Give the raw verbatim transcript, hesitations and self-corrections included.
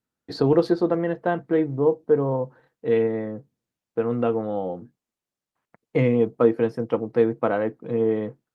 Y seguro si eso también está en Play dos, pero, eh, pero onda como, eh, para diferencia entre apuntar y disparar, eh,